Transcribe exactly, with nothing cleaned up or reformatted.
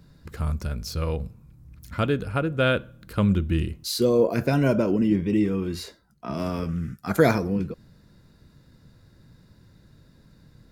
content. So how did how did that come to be? So I found out about one of your videos. Um, I forgot how long ago.